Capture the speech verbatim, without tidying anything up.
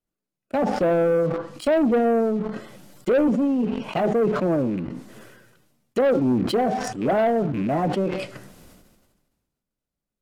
Presto, chango, Daisy has a coin. Don't you just love magic?